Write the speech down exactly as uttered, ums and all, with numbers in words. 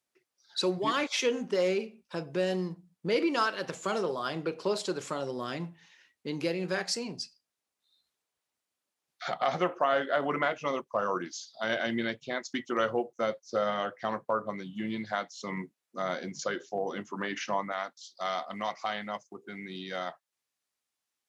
So why shouldn't they have been maybe not at the front of the line, but close to the front of the line in getting vaccines? Other pri- I would imagine other priorities. I, I mean, I can't speak to it. I hope that uh, our counterpart on the union had some uh, insightful information on that. Uh, I'm not high enough within the uh,